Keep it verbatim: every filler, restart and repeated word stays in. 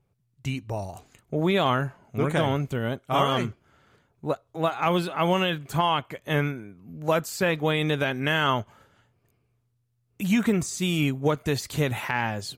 deep ball. Well, we are. We're okay. going through it. All um, right. L- l- I was. I wanted to talk, and let's segue into that now. You can see what this kid has